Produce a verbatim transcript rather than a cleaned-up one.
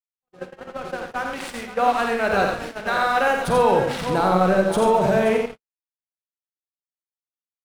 یا علی نداد نعره تو نعره تو هی